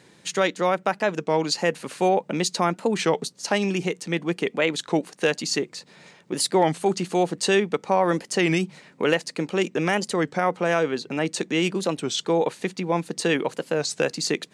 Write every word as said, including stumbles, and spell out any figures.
Straight drive back over the bowler's head for four. A mistimed pull shot was tamely hit to mid-wicket, where he was caught for thirty-six. With a score on forty-four for two, Bopara and Patini were left to complete the mandatory power play overs, and they took the Eagles onto a score of fifty-one for two off the first thirty-six.